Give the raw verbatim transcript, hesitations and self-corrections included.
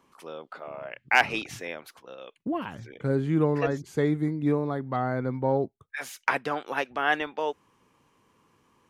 Club card. I hate Sam's Club. Why? Because you don't like saving. You don't like buying in bulk. I don't like buying in bulk.